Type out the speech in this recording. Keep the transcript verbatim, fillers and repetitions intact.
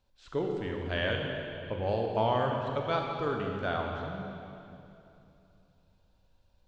Schofield had, of all farms, about thirty thousand.